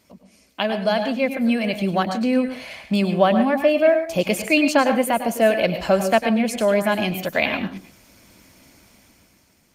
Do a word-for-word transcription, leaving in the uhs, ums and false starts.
I would love to hear from you. And if you want to do me one more favor, take a screenshot of this episode and post up in your stories on Instagram.